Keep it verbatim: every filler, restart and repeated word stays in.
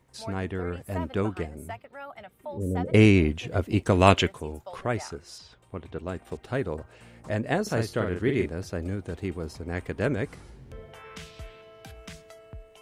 Snyder and Dogen, in an age of ecological crisis. What a delightful title. And as I started reading this, I knew that he was an academic.